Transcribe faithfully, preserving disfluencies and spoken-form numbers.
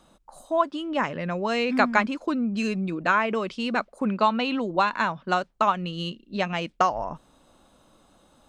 โคตรยิ่งใหญ่เลยนะเว้ยกับการที่คุณยืนอยู่ได้โดยที่แบบคุณก็ไม่รู้ว่าอ้าวแล้วตอนนี้ยังไงต่อ